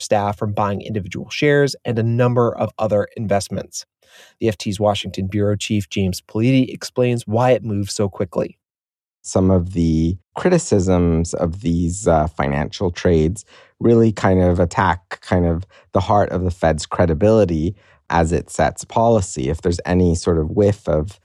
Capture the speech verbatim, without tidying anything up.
staff from buying individual shares, and a number of other investments. The F T's Washington bureau chief, James Politi, explains why it moved so quickly. Some of the criticisms of these uh, financial trades really kind of attack kind of the heart of the Fed's credibility as it sets policy. If there's any sort of whiff of